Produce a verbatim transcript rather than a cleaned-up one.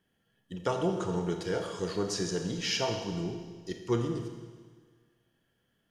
Il part donc en Angleterre rejoindre ses amis Charles Gounod et Pauline.